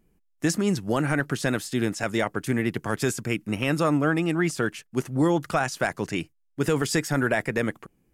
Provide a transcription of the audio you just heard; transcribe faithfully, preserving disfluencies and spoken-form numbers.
This means one hundred percent of students have the opportunity to participate in hands-on learning and research with world-class faculty. With over six hundred academic